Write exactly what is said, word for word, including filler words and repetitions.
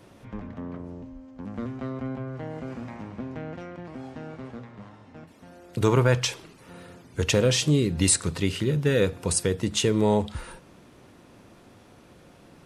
Dobro veče. Večerašnji Disko tri hiljade posvetit ćemo